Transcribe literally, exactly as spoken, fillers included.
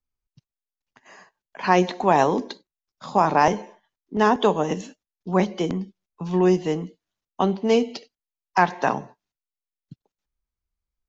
Rhaid gweld, chwarae, nad oedd, wedyn, flwyddyn, ond nid, ardal.